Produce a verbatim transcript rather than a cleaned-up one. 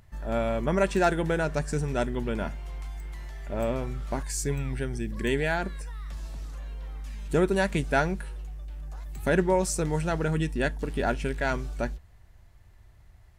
Uh, mám radši Dark Goblina, tak se jsem Dark Goblina. Uh, pak si můžeme vzít Graveyard. Chtěl by to nějaký tank. Fireball se možná bude hodit jak proti archerkám, tak